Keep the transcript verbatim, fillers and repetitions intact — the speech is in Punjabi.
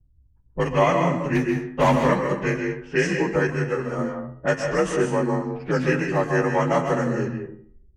ਪ੍ਰਧਾਨ ਮੰਤਰੀ ਤਾਮਰਮ ਅਤੇ ਸੇਨ ਕੋਟਾਈ ਦੇ ਦਰਮਿਆਨ ਐਕਸਪ੍ਰੈਸ ਸੇਵਾ ਨੂੰ ਝੰਡੀ ਦਿਖਾ ਕੇ ਰਵਾਨਾ ਕਰਨਗੇ।